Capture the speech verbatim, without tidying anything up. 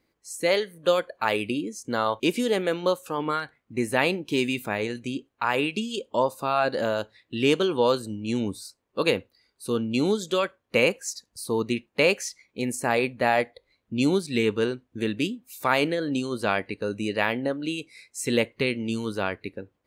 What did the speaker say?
self.ids. Now, if you remember from our design K V file, the I D of our uh, label was news. Okay, so news.text. So the text inside that news label will be final news article, the randomly selected news article.